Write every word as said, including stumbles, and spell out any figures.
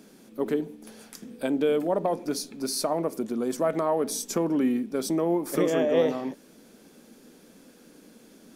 Okay. And uh, what about this, the sound of the delays? Right now it's totally, there's no filtering hey, going hey. on.